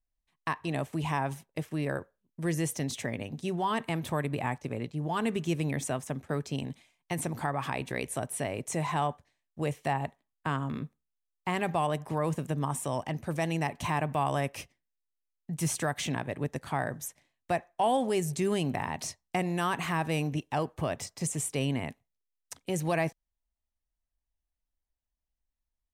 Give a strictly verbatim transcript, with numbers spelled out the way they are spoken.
uh, you know, if we have, if we are resistance training, you want mTOR to be activated. You want to be giving yourself some protein and some carbohydrates, let's say, to help with that um, anabolic growth of the muscle and preventing that catabolic destruction of it with the carbs. But always doing that and not having the output to sustain it is what I